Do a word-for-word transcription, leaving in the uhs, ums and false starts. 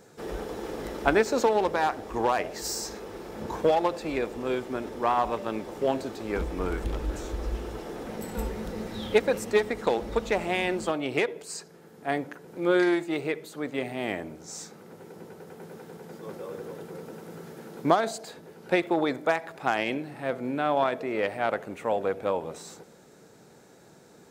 And this is all about grace, quality of movement rather than quantity of movement. If it's difficult, put your hands on your hips and move your hips with your hands. Most people with back pain have no idea how to control their pelvis.